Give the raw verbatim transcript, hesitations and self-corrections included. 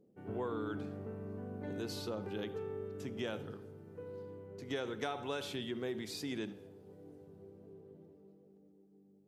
word and this subject together. Together. God bless you. You may be seated.